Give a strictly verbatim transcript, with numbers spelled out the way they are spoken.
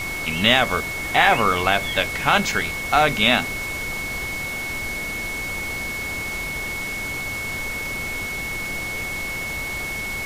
He never, ever left the country again.